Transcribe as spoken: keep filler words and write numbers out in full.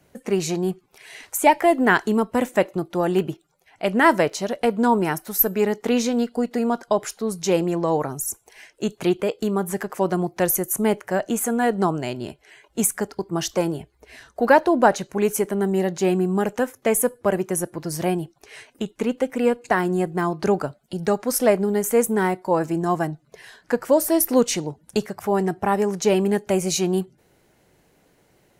Три жени. Всяка една има перфектното алиби. Една вечер едно място събира три жени, които имат общо с Джейми Лоуренс. И трите имат за какво да му търсят сметка и са на едно мнение – искат отмъщение. Когато обаче полицията намира Джейми мъртъв, те са първите заподозрени. И трите крият тайни една от друга. И до последно не се знае кой е виновен. Какво се е случило и какво е направил Джейми на тези жени?